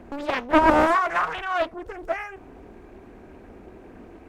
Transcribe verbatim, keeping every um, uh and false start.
กูอยากดูร้องให้หน่อยกูตื่นเต้น